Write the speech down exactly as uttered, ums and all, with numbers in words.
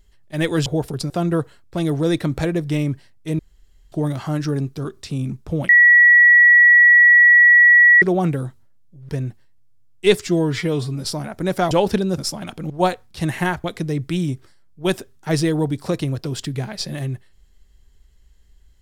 And it was Horford's and Thunder playing a really competitive game in scoring one hundred thirteen points. To wonder been if George Hill's in this lineup and if Al resulted in this lineup and what can happen, what could they be with Isaiah Roby clicking with those two guys and, and